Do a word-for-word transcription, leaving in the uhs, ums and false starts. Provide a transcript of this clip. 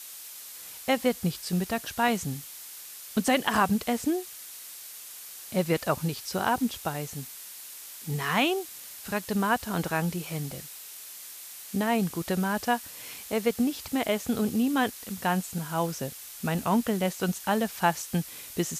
Er wird nicht zu Mittag speisen. Und sein Abendessen? Er wird auch nicht zu Abend speisen. Nein? fragte Martha und rang die Hände. Nein, gute Martha, er wird nicht mehr essen und niemand im ganzen Hause. Mein Onkel lässt uns alle fasten, bis es